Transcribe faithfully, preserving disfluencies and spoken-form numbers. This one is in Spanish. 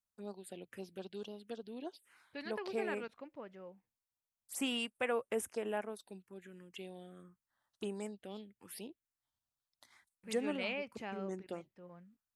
No me gusta lo que es verduras, verduras. Entonces, ¿no Lo te gusta el que arroz con pollo? sí, pero es que el arroz con pollo no lleva pimentón, ¿o sí? Pues Yo yo no lo le he hago con echado pimentón. pimentón.